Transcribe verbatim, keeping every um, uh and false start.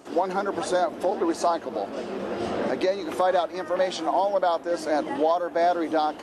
one hundred percent fully recyclable. Again, you can find out information all about this at water battery dot com.